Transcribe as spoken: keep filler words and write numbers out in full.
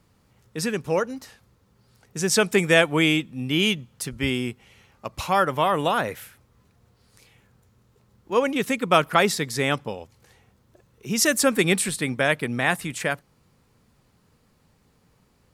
Is it important? Is it something that we need to be a part of our life? Well, when you think about Christ's example, he said something interesting back in Matthew chapter